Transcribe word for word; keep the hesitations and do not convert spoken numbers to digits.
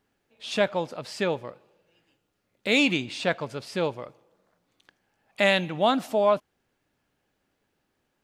shekels of silver. eighty shekels of silver. And one fourth